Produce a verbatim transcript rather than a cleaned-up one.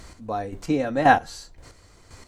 by T M S.